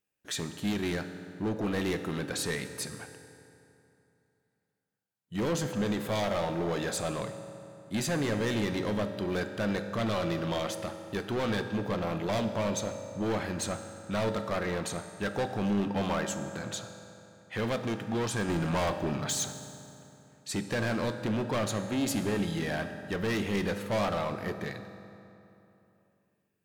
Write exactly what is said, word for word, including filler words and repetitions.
kirja, luku neljäkymmentäseitsemän. Joosef meni Faaraon luo ja sanoi, isäni ja veljeni ovat tulleet tänne Kanaanin maasta ja tuoneet mukanaan lampaansa, vuohensa, nautakarjansa ja koko muun omaisuutensa. He ovat nyt Gosenin maakunnassa. Sitten hän otti mukaansa viisi veljeään ja vei heidät Faaraon eteen.